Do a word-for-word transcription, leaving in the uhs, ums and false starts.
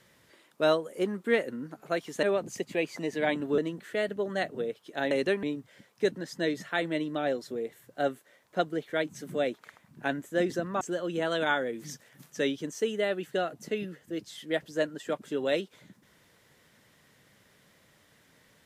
Well, in Britain, like I said, I know what the situation is around the world. An incredible network, I don't mean goodness knows how many miles worth, of public rights of way. And those are massive little yellow arrows. So you can see there we've got two which represent the Shropshire Way.